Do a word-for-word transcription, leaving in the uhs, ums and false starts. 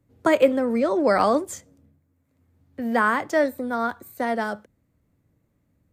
But in the real world, that does not set up